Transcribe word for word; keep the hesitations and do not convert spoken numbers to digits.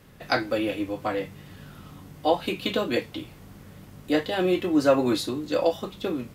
আগবাঢ়ি আহিব পাৰে অশিক্ষিত ব্যক্তি ইয়াতে আমি এটো বুজাব গৈছো যে অশিক্ষিত